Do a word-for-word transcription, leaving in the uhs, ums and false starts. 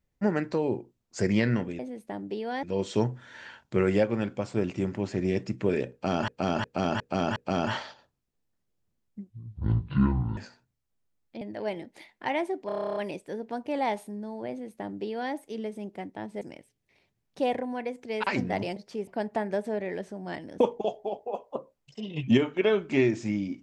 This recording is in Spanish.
Un momento sería Están vivas. novedoso, pero ya con el paso del tiempo sería tipo de ah, ah, ah, ah, ah. ¿Entiendes? En- Bueno, ahora supón esto, supón que las nubes están vivas y les encanta hacer mes. ¿Qué rumores crees que Ay, no. andarían chis contando sobre los humanos? Yo creo que si